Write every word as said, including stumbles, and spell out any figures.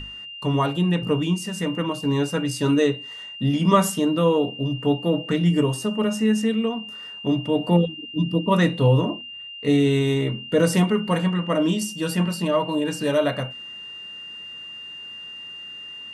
Como alguien de provincia, siempre hemos tenido esa visión de Lima siendo un poco peligrosa, por así decirlo, un poco, un poco de todo. Eh, pero siempre, por ejemplo, para mí, yo siempre soñaba con ir a estudiar a la